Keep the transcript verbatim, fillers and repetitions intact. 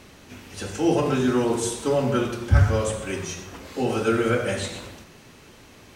It's a four hundred year old stone-built packhouse bridge over the River Esk.